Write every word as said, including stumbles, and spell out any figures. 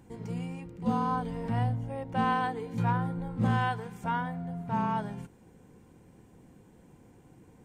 In deep water, everybody find a mother, find a father.